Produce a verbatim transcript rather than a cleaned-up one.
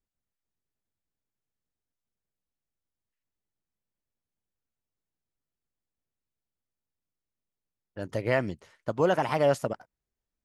ده انت جامد. طب بقول لك على حاجه يا اسطى بقى.